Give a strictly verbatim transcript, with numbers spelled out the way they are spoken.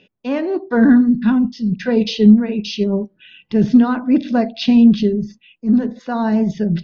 N-firm concentration ratio does not reflect changes in the size of